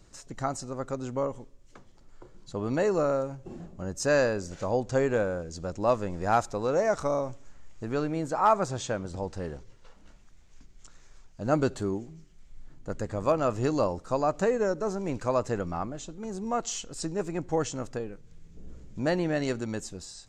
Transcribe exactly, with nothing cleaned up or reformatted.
It's the concept of HaKadosh Baruch Hu. So b'meila, when it says that the whole Torah is about loving v'ahavta l'reacha, it really means the Avas Hashem is the whole Torah. And number two, that the kavanah of Hillel, Kol HaTorah, doesn't mean Kol HaTorah Mamish, it means much, a significant portion of Torah. Many, many of the mitzvahs.